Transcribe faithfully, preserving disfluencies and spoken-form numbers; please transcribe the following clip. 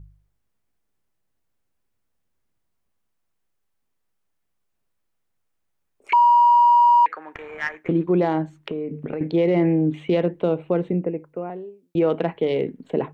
Como que hay películas que requieren cierto esfuerzo intelectual y otras que se las